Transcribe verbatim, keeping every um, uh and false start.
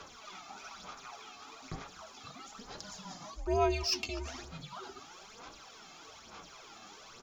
Баюшки.